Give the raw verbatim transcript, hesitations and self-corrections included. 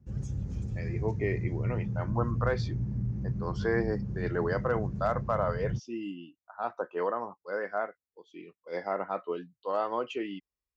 Me dijo que, y bueno, y está en buen precio. Entonces, este, le voy a preguntar para ver si, ajá, hasta qué hora nos puede dejar, o si nos puede dejar, ajá, todo el- toda la noche y